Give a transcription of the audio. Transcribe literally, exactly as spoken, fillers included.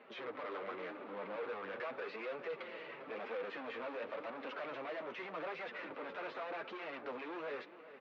Para la humanidad, gobernador de Boyacá, presidente de la Federación Nacional de Departamentos, Carlos Amaya, muchísimas gracias por estar hasta ahora aquí en W.